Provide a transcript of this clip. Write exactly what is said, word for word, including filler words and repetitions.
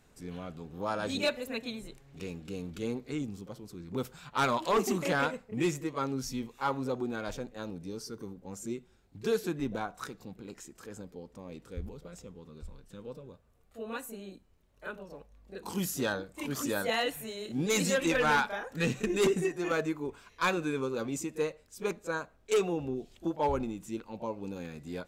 Donc voilà. Big up les Smackélysés. Gang, gang, gang. Et ils nous ont pas sponsorisé. Bref. Alors, en tout cas, n'hésitez pas à nous suivre, à vous abonner à la chaîne et à nous dire ce que vous pensez de ce débat très complexe et très important et très bon. C'est pas si important que ça en fait. C'est important quoi? Pour moi, c'est important. Crucial, crucial. crucial n'hésitez pas, pas. n'hésitez pas du coup à nous donner votre avis. C'était Spectin et Momo pour Parole Inutile. On parle pour ne rien dire.